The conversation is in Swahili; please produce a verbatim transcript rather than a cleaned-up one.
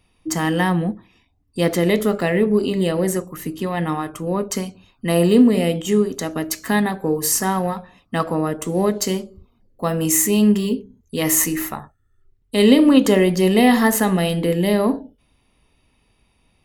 mtaalamu yataletwa karibu ili yaweze kufikiwa na watu wote, na elimu ya juu itapatikana kwa usawa na kwa watu wote kwa misingi ya sifa. Elimu itarejelea hasa maendeleo